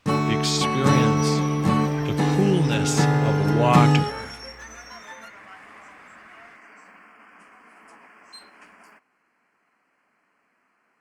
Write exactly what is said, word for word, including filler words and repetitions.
Experience the coolness of water.